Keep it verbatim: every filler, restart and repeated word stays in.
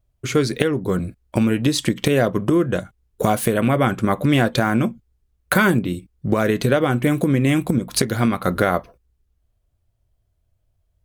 Bushozi Elgon omuri district ya Bududa kwaferamu abantu makumi atano kandi bwaretera abantu enkumi n'enkumi kutsigaho amaka gaabo.